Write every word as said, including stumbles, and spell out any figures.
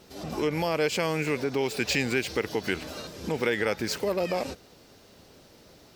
În mare, așa, în jur de două sute cincizeci per copil. Nu prea e gratis școala, dar